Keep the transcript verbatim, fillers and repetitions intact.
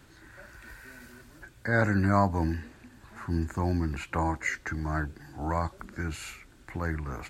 Add an album from Thoman Stotch to my Rock This playlist.